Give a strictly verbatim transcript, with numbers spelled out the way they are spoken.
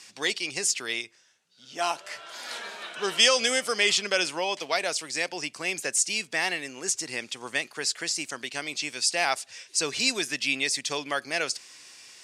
Breaking history. Yuck. Reveal new information about his role at the White House. For example, he claims that Steve Bannon enlisted him to prevent Chris Christie from becoming chief of staff, so he was the genius who told Mark Meadows